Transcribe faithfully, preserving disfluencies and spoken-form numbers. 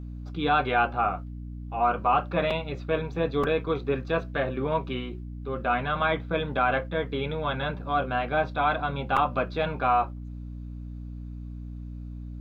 किया गया था। और बात करें इस फिल्म से जुड़े कुछ दिलचस्प पहलुओं की, तो डायनामाइट फिल्म डायरेक्टर टीनू अनंत और मेगा स्टार अमिताभ बच्चन का